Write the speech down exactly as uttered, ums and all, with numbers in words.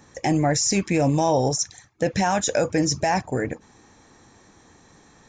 and marsupial moles, the pouch opens backward.